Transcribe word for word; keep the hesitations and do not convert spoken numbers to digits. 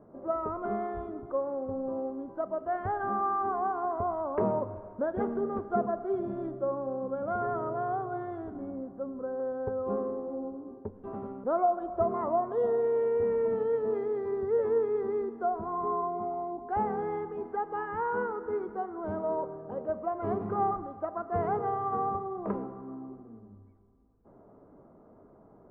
Flamenco, mi zapatero, me dio unos zapatitos de la de mi sombrero. No lo he visto más bonito que mi zapatito nuevo. Ay, que flamenco, mi zapatero.